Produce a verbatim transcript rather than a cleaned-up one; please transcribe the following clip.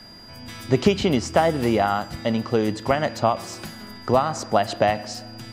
The kitchen is state of the art and includes granite tops, glass splashbacks,